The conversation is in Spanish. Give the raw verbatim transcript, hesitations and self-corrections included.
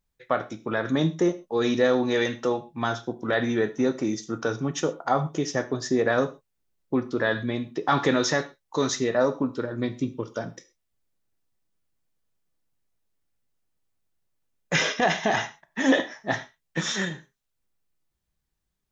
particularmente o ir a un evento más popular y divertido que disfrutas mucho, aunque sea considerado culturalmente, aunque no sea considerado culturalmente importante?